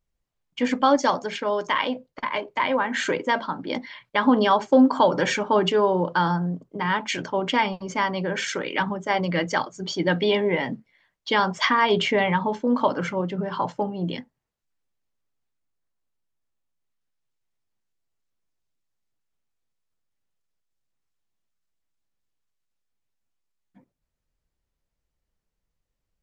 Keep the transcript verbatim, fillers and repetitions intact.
就是包饺子的时候打一打一打一碗水在旁边，然后你要封口的时候就嗯拿指头蘸一下那个水，然后在那个饺子皮的边缘这样擦一圈，然后封口的时候就会好封一点。